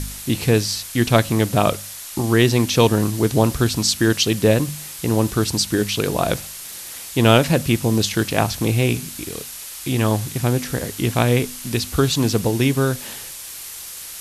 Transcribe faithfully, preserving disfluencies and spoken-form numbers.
because you're talking about raising children with one person spiritually dead and one person spiritually alive. You know, I've had people in this church ask me, hey, you know, if I'm a tra- if I this person is a believer,